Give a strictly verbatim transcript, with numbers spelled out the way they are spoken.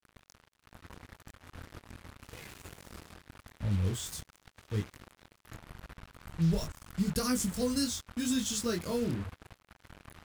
Almost. Wait. What? You died from falling this? Usually it's just like, oh.